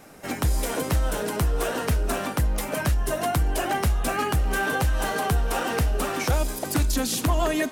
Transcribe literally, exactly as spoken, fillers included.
شب تو چشمای